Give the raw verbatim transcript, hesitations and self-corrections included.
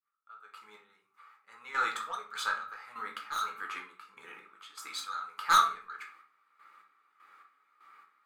of the community, and nearly twenty percent of the Henry County, Virginia community, which is the surrounding county of Richmond.